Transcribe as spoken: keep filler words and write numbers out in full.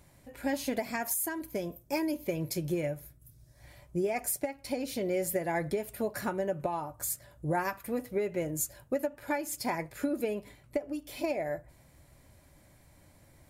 The pressure to have something, anything to give. The expectation is that our gift will come in a box, wrapped with ribbons, with a price tag proving that we care.